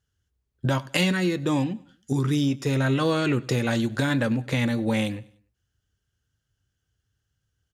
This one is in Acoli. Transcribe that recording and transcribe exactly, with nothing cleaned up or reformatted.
Dok en aye dong ori telo aloyo lutela Uganda mukene weng.